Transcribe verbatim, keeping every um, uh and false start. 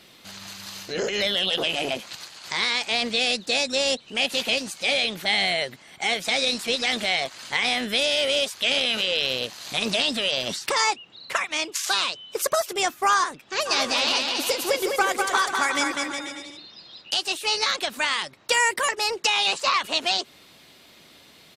I am the deadly Mexican stirring frog of southern Sri Lanka. I am very scary and dangerous. Cut! Cartman! What? It's supposed to be a frog. I know that. Since when do frogs talk, Cartman? It's a Sri Lanka frog. Durr, Cartman! Dare yourself, hippie!